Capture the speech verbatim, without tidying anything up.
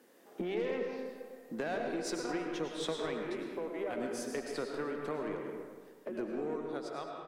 Yes. That is a breach of sovereignty, and it's extraterritorial. The war has up